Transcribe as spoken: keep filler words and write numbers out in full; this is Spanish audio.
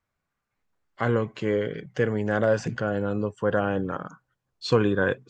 a lo que terminara desencadenando fuera en la solidar-